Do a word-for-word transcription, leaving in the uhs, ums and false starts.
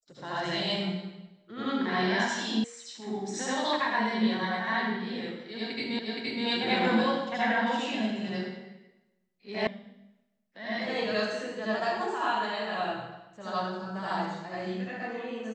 Tô fazendo. Aí, Uhum. assim, tipo, se eu colocar academia na metade do dia, eu, eu, eu, eu meio que quebro, quebra a rotina, entendeu? E é, é, É, e agora você já tá cansada, né, da, sei lá, da faculdade. Aí ir pra academia ainda